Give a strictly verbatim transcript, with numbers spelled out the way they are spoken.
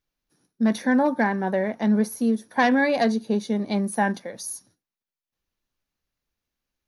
maternal grandmother and received primary education in Sandhurst.